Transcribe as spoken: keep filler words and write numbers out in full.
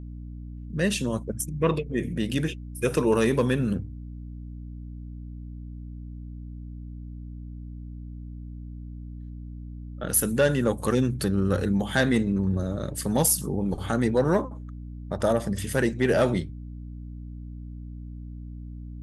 ماشي، ما هو التمثيل برضه بي- بيجيب الشخصيات القريبة منه. صدقني لو قارنت ال- المحامي الم- في مصر والمحامي بره، هتعرف ان في فرق كبير قوي.